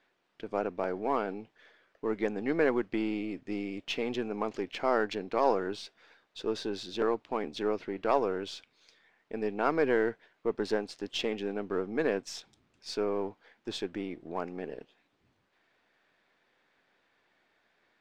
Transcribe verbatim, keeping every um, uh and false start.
divided by one, where again the numerator would be the change in the monthly charge in dollars. So this is zero point zero three dollars. And the denominator represents the change in the number of minutes. So this would be one minute.